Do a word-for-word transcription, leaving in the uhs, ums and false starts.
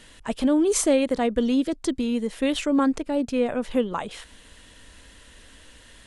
I can only say that I believe it to be the first romantic idea of her life.